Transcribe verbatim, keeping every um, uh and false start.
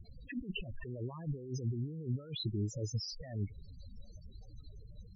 to be kept in the libraries of the universities as a standard.